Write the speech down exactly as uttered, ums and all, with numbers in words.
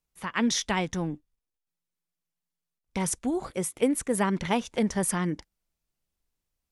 Veranstaltung. Das Buch ist insgesamt recht interessant.